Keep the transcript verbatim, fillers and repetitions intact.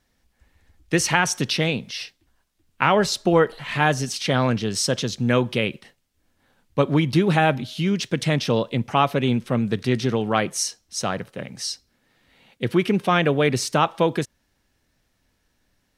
This has to change. Our sport has its challenges, such as no gate, but we do have huge potential in profiting from the digital rights side of things. If we can find a way to stop focus